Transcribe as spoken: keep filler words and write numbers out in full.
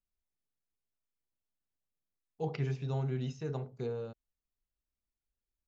Ok, je suis dans le lycée, donc euh,